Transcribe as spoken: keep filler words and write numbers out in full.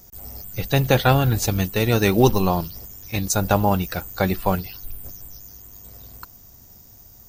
Está enterrado en el cementerio de Woodlawn en Santa Mónica, California.